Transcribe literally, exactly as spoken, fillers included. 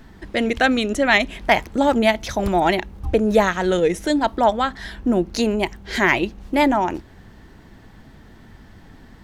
เป็นวิตามินใช่ไหมแต่รอบนี้ของหมอเนี่ยเป็นยาเลยซึ่งรับรองว่าหนูกินเนี่ยหายแน่นอน